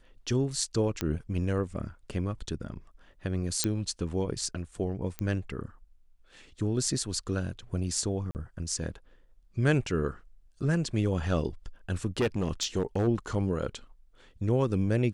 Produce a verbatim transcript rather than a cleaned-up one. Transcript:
Jove's daughter Minerva came up to them, having assumed the voice and form of Mentor. Ulysses was glad when he saw her and said, "Mentor, lend me your help, and forget not your old comrade, nor the many